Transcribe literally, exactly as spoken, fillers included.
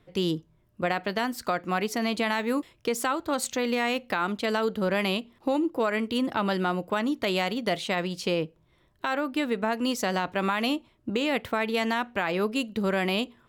વડાપ્રધાન સ્કોટ મોરિસને જણાવ્યું કે સાઉથ ઓસ્ટ્રેલિયાએ કામચલાઉ ધોરણે હોમ ક્વોરન્ટીન અમલમાં મૂકવાની તૈયારી દર્શાવી છે. આરોગ્ય વિભાગની સલાહ પ્રમાણે બે અઠવાડિયાના પ્રાયોગિક ધોરણે